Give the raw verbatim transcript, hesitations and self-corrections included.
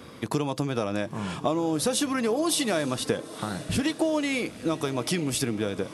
車止めたらね、うん、あの久しぶりに恩師に会いまして、はい、首里高になんか今勤務してるみたいで、